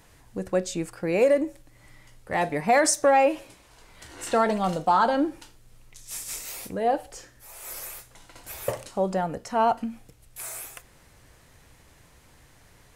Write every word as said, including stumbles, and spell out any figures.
with what you've created. Grab your hairspray, starting on the bottom, lift, hold down the top,